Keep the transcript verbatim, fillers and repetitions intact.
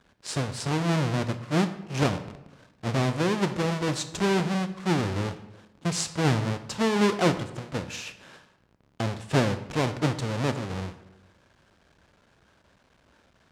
saw someone with a great jump, and although the brambles tore him cruelly, he sprang entirely out of the bush, and fell plump into another one.